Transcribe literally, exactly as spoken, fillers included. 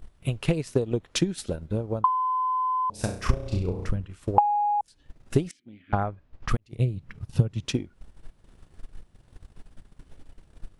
in case they look too slender when have twenty or twenty-four. These may have twenty-eight or thirty-two.